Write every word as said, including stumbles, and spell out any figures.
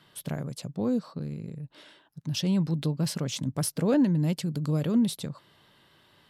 устраивать обоих, и отношения будут долгосрочными, построенными на этих договоренностях.